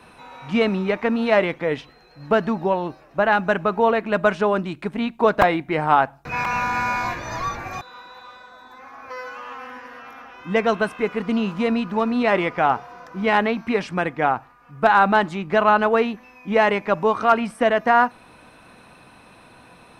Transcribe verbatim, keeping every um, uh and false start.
گێمی یەکەمی یاریەکەش بە دوو گۆڵ بەرامبەر بە گۆڵێک لە بەرژەوەندی کفری کۆتایی پێهات. لەگەڵ دەستپێکردنی گێمی دووەمی یاریەکە یانەی پێشمەرگە بە ئامانجی گەڕانەوەی یاریەکە بۆ خاڵی سەرەتا